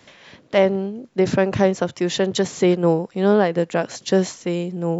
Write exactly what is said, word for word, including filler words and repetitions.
ten different kinds of tuition just say no, you know, like the drugs, just say no.